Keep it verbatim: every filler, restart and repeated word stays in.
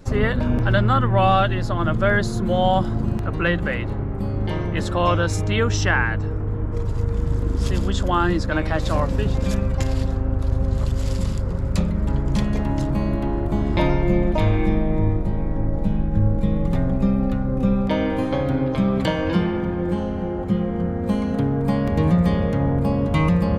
See it? And another rod is on a very small blade bait. It's called a steel shad. See which one is gonna catch our fish today.